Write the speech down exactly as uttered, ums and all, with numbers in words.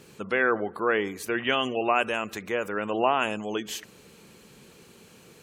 The bear will graze, their young will lie down together, and the lion will eat